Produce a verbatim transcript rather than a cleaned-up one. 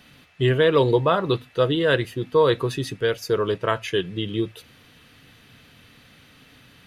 Il re longobardo tuttavia rifiutò e così si persero le tracce di Liut.